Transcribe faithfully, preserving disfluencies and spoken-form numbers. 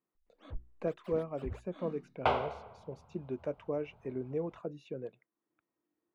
Tatoueur avec sept ans d'expérience, son style de tatouage est le néo-traditionnel.